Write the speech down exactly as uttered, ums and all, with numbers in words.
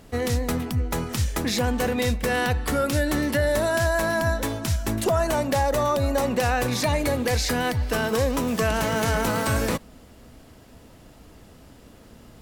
Жандармен пәк көңілді, тойлаңдар, ойнаңдар, жайнаңдар, шаттаныңдар.